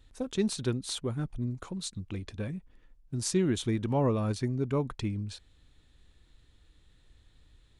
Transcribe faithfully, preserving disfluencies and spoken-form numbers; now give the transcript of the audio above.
Such incidents were happening constantly today, and seriously demoralizing the dog teams.